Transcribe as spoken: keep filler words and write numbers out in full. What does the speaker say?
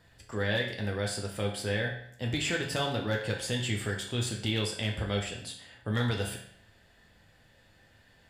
Greg and the rest of the folks there, and be sure to tell them that Red Cup sent you for exclusive deals and promotions. Remember the